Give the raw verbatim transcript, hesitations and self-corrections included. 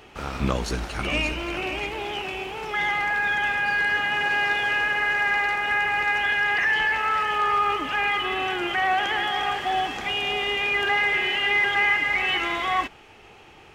Nose encounter.